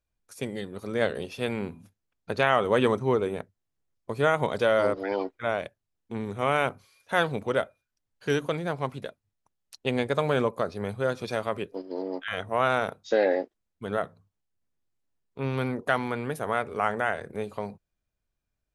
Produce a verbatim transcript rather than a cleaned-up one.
สิ่งอื่นเป็นคนเลือกอย่างเช่นพระเจ้าหรือว่ายมทูตอะไรเงี้ยผมคิดว่าผมอาจจะอ๋อก็ได้อืมเพราะว่าถ้าผมพูดอ่ะคือคนที่ทำความผิดอ่ะยังไงก็ต้องไปนรกก่อนใช่ไหมเพื่อชดใช้ความผิดอ๋ออ่าเพราะว่าใช่เหมือนแบบอืมมันกรรมมันไม่สามารถล้างได้ในของ